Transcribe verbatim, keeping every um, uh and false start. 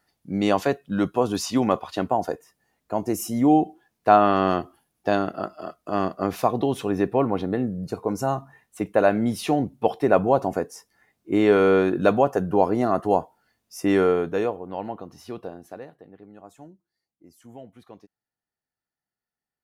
mais en fait, le poste de C E O m'appartient pas en fait. Quand tu es C E O, tu as un, t'as un, un, un, un fardeau sur les épaules. Moi, j'aime bien le dire comme ça. C'est que tu as la mission de porter la boîte en fait. Et euh, la boîte, elle ne doit rien à toi. C'est euh, d'ailleurs, normalement, quand tu es C E O, tu as un salaire, tu as une rémunération. Et souvent, en plus, quand tu es